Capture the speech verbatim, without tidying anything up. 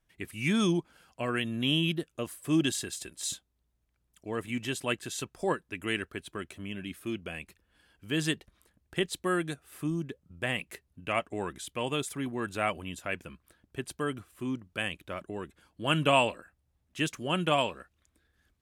If you are in need of food assistance, or if you just like to support the Greater Pittsburgh Community Food Bank, visit pittsburgh food bank dot org. Spell those three words out when you type them. pittsburgh food bank dot org. One dollar, just one dollar,